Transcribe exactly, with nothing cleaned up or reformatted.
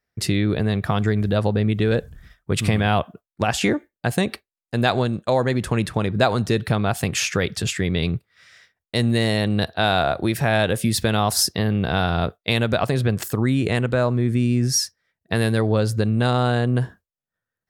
two, and then Conjuring the Devil Made Me Do It, which mm-hmm. came out last year, I think. And that one, or maybe twenty twenty, but that one did come, I think, straight to streaming. And then uh, we've had a few spinoffs in uh, Annabelle. I think there's been three Annabelle movies. And then there was The Nun.